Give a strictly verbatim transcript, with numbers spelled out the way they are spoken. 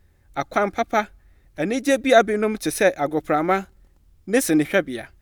akwan papa, anigye bi abinom te sɛ agoprama ne sinihwɛbea.